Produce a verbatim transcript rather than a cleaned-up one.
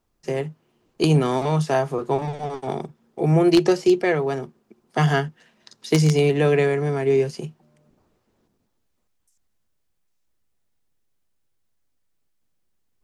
hacer. Y no, o sea, fue como un mundito así, pero bueno, ajá. Sí, sí, sí, logré verme Mario yo sí.